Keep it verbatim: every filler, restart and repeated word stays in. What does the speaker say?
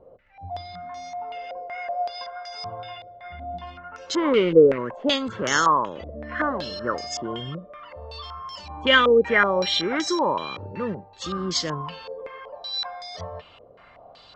赤柳千桥太有情，皎皎石座弄机声。